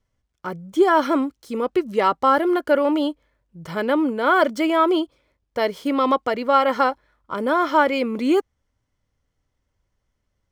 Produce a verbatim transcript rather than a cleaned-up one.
अद्य अहं किमपि व्यापारं न करोमि, धनं न अर्जयामि, तर्हि मम परिवारः अनाहारे म्रियते।